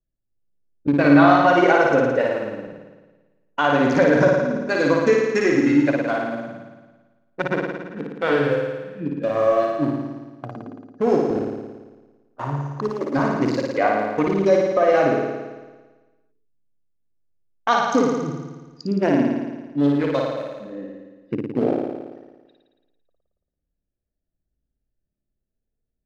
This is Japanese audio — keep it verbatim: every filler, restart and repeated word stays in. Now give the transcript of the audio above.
だから縄張り争いみたいなのもあるみたいな。なんかこうテ、テレビで見たことあります。あー、うん。あの京都、あそこ、何でしたっけ、あの、鳥居がいっぱいある。あ、そうです。みんなに、もう良かったですね。結構。